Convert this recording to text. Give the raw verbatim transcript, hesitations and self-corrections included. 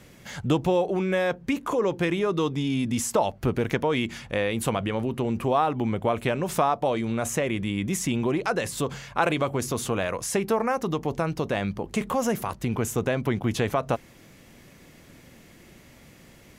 Dopo un piccolo periodo di, di stop, perché poi eh, insomma abbiamo avuto un tuo album qualche anno fa, poi una serie di, di singoli, adesso arriva questo Solero. Sei tornato dopo tanto tempo, che cosa hai fatto in questo tempo in cui ci hai fatta?